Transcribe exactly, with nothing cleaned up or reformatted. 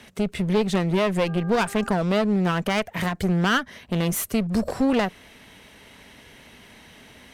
publique Geneviève Guilbeault afin qu'on mène une enquête rapidement. Elle a incité beaucoup la